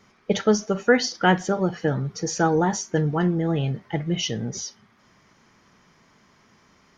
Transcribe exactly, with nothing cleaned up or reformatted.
It was the first Godzilla film to sell less than one million admissions.